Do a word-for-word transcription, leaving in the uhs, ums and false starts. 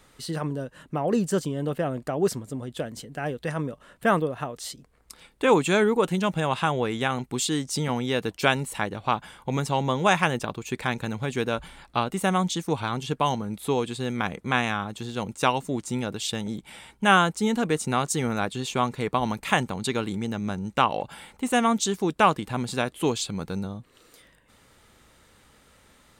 是他们的毛利这几年都非常的高，为什么这么会赚钱？大家有对他们有非常多的好奇。对，我觉得如果听众朋友和我一样不是金融业的专才的话，我们从门外汉的角度去看，可能会觉得呃，第三方支付好像就是帮我们做就是买卖啊，就是这种交付金额的生意。那今天特别请到志远来，就是希望可以帮我们看懂这个里面的门道哦。第三方支付到底他们是在做什么的呢？